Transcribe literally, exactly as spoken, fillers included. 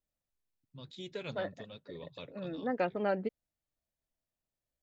まあ聞いたらまあ、なんとなくわかるかうん、ななんかそんな、で